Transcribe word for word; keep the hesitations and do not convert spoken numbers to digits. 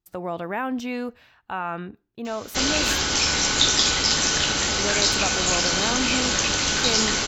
the world around you. Um, you know, sometimes whether it's about the world around you can